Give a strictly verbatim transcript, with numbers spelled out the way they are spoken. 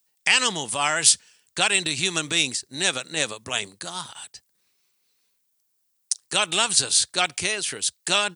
animal virus got into human beings. Never, never blame God. God loves us. God cares for us. God